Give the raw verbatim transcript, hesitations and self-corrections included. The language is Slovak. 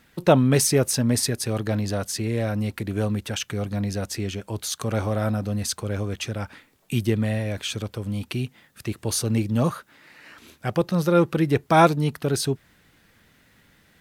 Sú tam mesiace, mesiace organizácie a niekedy veľmi ťažké organizácie, že od skorého rána do neskorého večera ideme jak šrotovníky v tých posledných dňoch. A potom zrazu príde pár dní, ktoré sú